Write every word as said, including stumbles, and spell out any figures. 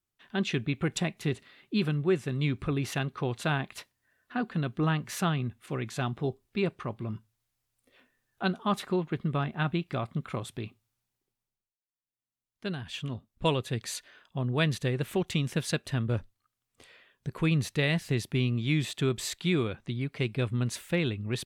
and should be protected even with the new Police and Courts Act. How can a blank sign, for example, be a problem? An article written by Abby Garton-Crosby. The National. Politics. On Wednesday the fourteenth of September. The Queen's death is being used to obscure the U K government's failing response.